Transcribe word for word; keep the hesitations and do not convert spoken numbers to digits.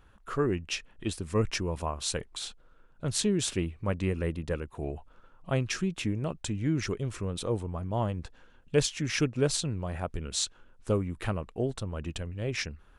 Courage is the virtue of our sex. And seriously, my dear Lady Delacour, I entreat you not to use your influence over my mind, lest you should lessen my happiness, though you cannot alter my determination.